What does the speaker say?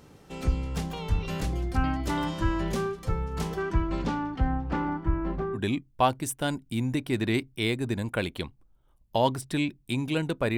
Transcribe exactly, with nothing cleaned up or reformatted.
പാകിസ്ഥാൻ ഇന്ത്യക്കെതിരെ ഏകദിനം കളിക്കും. ഓഗസ്റ്റിൽ ഇംഗ്ലണ്ട് പര്യടനം